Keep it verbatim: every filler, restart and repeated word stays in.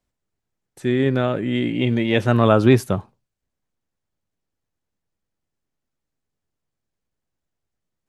Sí, no, y, y, y esa no la has visto.